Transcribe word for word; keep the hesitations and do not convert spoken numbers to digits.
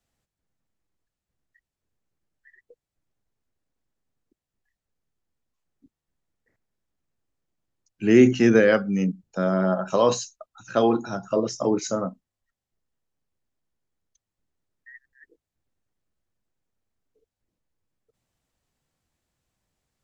ليه كده يا ابني انت؟ خلاص هتخول هتخلص اول سنة.